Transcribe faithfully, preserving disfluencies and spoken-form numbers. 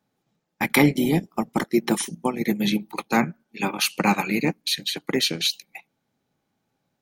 Aquell dia el partit de futbol era més important i la vesprada l'era, sense presses, també.